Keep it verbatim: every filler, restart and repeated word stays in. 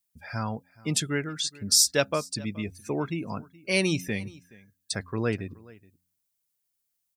how integrators can step up to be the authority on anything tech-related.